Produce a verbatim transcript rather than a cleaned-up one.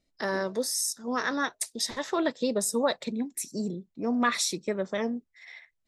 آه بص، هو انا مش عارفه اقول لك ايه، بس هو كان يوم تقيل، يوم محشي كده، فاهم؟